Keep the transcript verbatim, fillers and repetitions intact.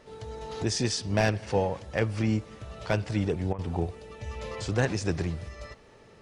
This is meant for every country that we want to go. So that is the dream.